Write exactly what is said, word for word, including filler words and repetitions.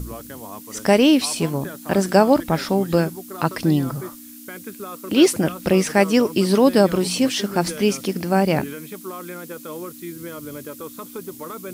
скорее всего, разговор пошел бы о книгах. Лиснер происходил из рода обрусевших австрийских дворян.